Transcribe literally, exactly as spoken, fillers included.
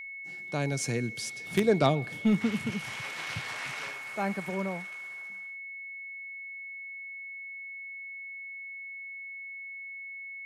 deiner selbst. Vielen Dank. Danke, Bruno.